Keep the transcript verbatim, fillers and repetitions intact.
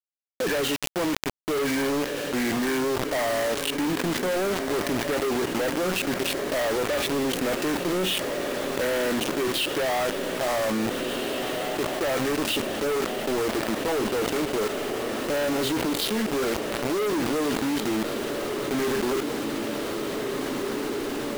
As we wanted to show you the new uh, screen controller working together with Nebula. We just, uh, we're about to release an update for this, and it's got um, it's got native support for the controller built into it. And as you can see here, really, really easy to natively